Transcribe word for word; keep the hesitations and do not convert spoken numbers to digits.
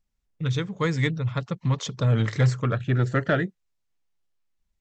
انا شايفه كويس جدا، حتى في الماتش بتاع الكلاسيكو الاخير اللي اتفرجت عليه.